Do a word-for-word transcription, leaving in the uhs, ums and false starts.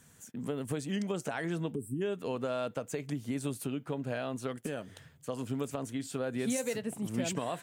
falls irgendwas Tragisches noch passiert oder tatsächlich Jesus zurückkommt her und sagt, ja. zwanzig fünfundzwanzig ist soweit, jetzt hier wird er das nicht wischen wir auf.